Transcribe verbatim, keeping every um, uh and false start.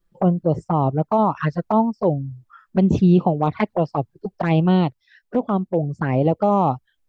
คนตรวจสอบแล้วก็อาจจะต้องส่งบัญชีของวัดให้ตรวจสอบทุกๆไตรมาสเพื่อความโปร่งใสแล้วก็